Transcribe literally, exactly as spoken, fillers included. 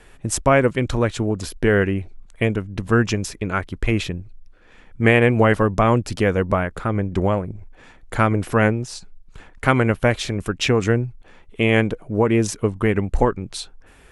In spite of intellectual disparity and of divergence in occupation, man and wife are bound together by a common dwelling, common friends, common affection for children, and, what is of great importance,